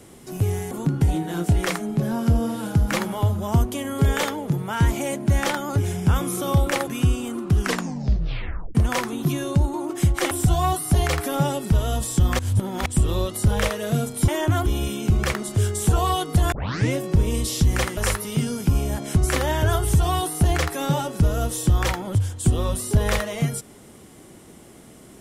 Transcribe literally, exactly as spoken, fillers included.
Enough is enough. No more walking around with my head down. I'm so being blue. Over you. I'm so sick of love songs. So tired of tennis. So done with wishing. But still here. Said I'm so sick of love songs. So sad and